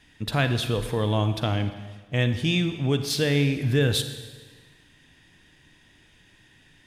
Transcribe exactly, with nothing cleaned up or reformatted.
in Titusville for a long time, and he would say this: